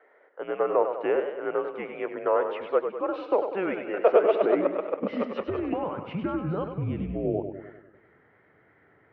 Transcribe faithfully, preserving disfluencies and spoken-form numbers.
And then I loved it, and then I was gigging every night, and she was like, you've got to stop doing this, actually. This is too much, you don't love me anymore.